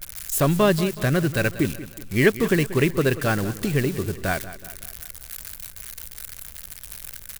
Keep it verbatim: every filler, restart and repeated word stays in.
சம்பாஜி தனது தரப்பில் இழப்புகளை குறைப்பதற்கான உத்திகளை வகுத்தார்.